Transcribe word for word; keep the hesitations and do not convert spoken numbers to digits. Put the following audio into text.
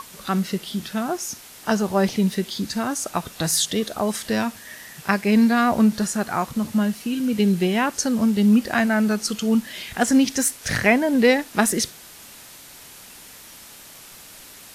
Programm für Kitas, also Reuchlin für Kitas, auch das steht auf der Agenda und das hat auch nochmal viel mit den Werten und dem Miteinander zu tun. Also nicht das Trennende, was ist